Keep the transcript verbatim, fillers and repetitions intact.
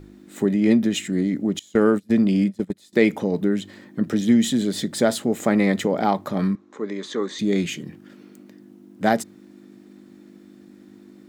for the industry, which serves the needs of its stakeholders and produces a successful financial outcome for the association. That's